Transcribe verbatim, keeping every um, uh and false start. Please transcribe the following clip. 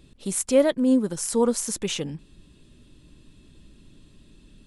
He stared at me with a sort of suspicion.